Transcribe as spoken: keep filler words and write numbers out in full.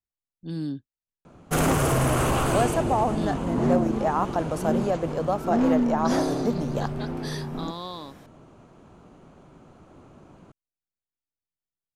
إمم. وسبع من ذوي الإعاقة البصرية بالإضافة إلى الإعاقة الذهنية. آه.